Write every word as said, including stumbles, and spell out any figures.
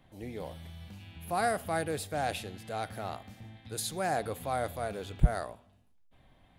New York. Firefighters Fashions dot com, the swag of firefighters apparel.